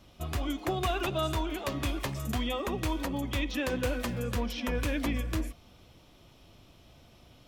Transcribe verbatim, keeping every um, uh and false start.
Uykulardan uyandık bu yağmurlu gecelerde, boş yere mi